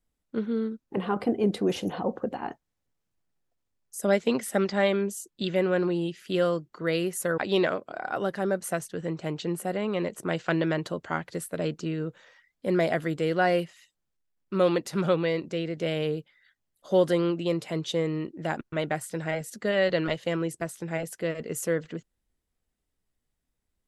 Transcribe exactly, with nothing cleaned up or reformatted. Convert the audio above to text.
Mm-hmm. And how can intuition help with that? So I think sometimes even when we feel grace or, you know, like I'm obsessed with intention setting, and it's my fundamental practice that I do in my everyday life, moment to moment, day to day, holding the intention that my best and highest good and my family's best and highest good is served with